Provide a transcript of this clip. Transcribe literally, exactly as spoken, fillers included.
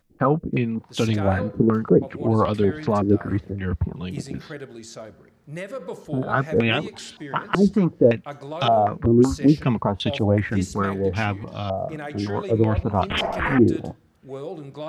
help in studying Latin to learn Greek or other Slavic or Eastern European languages. Is incredibly sobering. Never before I, have I, mean, we experienced I think that uh, when we, we come across situations where we'll have uh, an Orthodox school world and